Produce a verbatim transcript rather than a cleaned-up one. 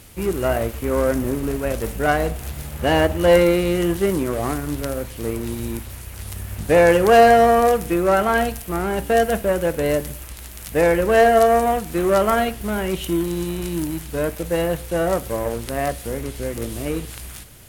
You like your newly wedded bride that lays in your arms asleep. Very well do I like my feather, feather bed. Very well do I like my sheep. But the best of all is that pretty, pretty maid